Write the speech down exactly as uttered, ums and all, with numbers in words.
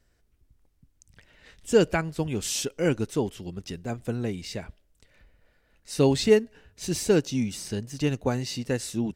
这当中有十二个咒诅，我们简单分类一下。首先是涉及与神之间的关系，在十五